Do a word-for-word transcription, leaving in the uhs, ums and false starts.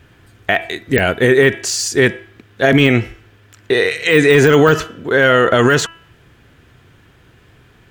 Yeah, it, it's it. I mean, is, is it a worth uh, a risk?